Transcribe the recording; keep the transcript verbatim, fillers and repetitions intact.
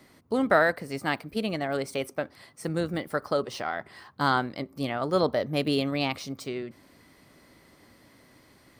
Bloomberg, because he's not competing in the early states, but some movement for Klobuchar, um, and, you know, a little bit, maybe in reaction to